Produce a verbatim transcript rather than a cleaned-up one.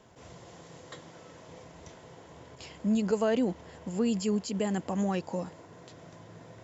не говорю выйди у тебя на помойку